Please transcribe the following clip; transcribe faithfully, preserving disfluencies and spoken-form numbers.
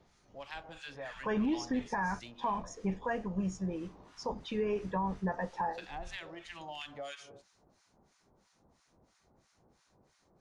What happens is that Remus Lupin tanks et Fred Weasley sont tués dans la bataille. So as the original line goes.